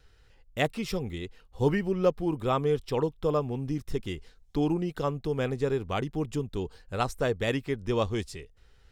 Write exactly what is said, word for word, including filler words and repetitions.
একই সঙ্গে হবিবুল্লাপুর গ্রামের চড়কতলা মন্দির থেকে তরুণীকান্ত ম্যানেজারের বাড়ি পর্যন্ত রাস্তায় ব্যারিকেড দেওয়া হয়েছে